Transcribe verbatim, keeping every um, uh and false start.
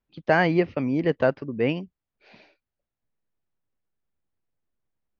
Que tá aí a família, tá tudo bem?